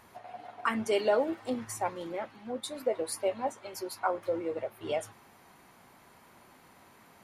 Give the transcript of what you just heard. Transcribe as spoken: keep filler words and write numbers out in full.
Angelou examina muchos de los temas en sus autobiografías.